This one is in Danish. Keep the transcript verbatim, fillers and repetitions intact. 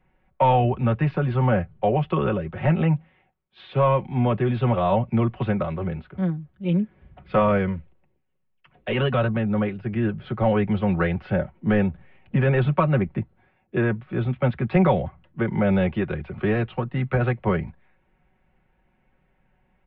Og når det så ligesom er overstået eller i behandling, så må det jo ligesom rage nul procent andre mennesker. Mm. Enig. Så øh, jeg ved godt, at med normalt så, giver, så kommer vi ikke med sådan nogle rants her. Men i den, jeg synes bare, den er vigtig. Øh, jeg synes, man skal tænke over, hvem man uh, giver data. For jeg tror, de passer ikke på en.